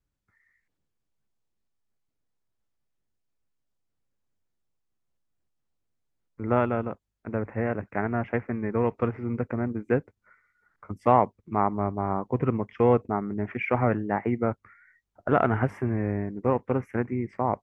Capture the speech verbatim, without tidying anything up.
لا لا لا، ده بتهيألك. يعني انا شايف ان دوري ابطال السيزون ده كمان بالذات كان صعب، مع مع, مع كتر الماتشات، مع ان مفيش راحه للعيبه. لا انا حاسس ان إن دوري ابطال السنه دي صعب.